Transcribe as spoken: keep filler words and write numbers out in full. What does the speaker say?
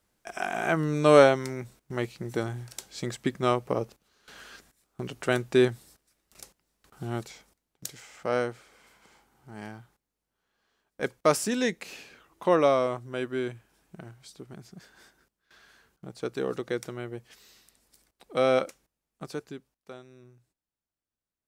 I'm no, I'm making the things big now, but one hundred twenty, one hundred twenty-five, yeah. A basilic color, maybe, yeah, stupid. one thirty altogether, maybe. Uh, one thirty, then